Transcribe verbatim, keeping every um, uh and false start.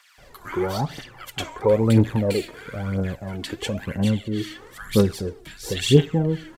graph of throttling kinetics uh, and potential energy versus position